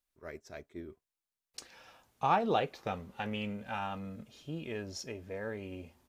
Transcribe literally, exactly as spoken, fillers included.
writes haiku? I liked them. I mean, um, he is a very